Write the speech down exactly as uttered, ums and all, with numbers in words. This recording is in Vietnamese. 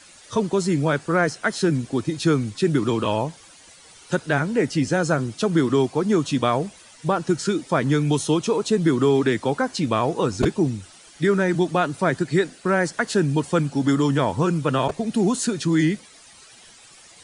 Không có gì ngoài price action của thị trường trên biểu đồ đó. Thật đáng để chỉ ra rằng trong biểu đồ có nhiều chỉ báo, bạn thực sự phải nhường một số chỗ trên biểu đồ để có các chỉ báo ở dưới cùng. Điều này buộc bạn phải thực hiện price action một phần của biểu đồ nhỏ hơn và nó cũng thu hút sự chú ý.